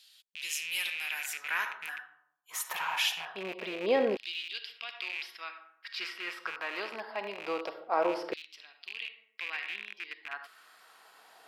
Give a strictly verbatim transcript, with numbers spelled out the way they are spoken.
безмерно развратно и страшно. И непременно перейдет в потомство в числе скандалезных анекдотов о русской литературе половине девятнадцатого.